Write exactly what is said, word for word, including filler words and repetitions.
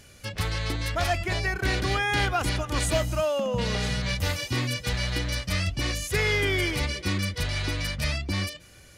para que te renuevas con nosotros.